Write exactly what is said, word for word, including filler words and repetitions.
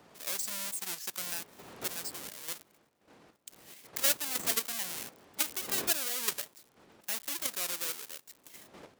eso no se dice con la, con la suya, ¿eh? Creo que me salí con la mía. I think I got away with it. I think I got away with it.